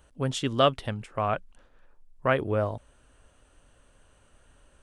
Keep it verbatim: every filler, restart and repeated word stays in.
when she loved him, Trot, right well.